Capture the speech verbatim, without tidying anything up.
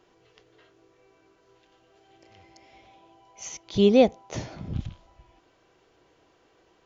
скелет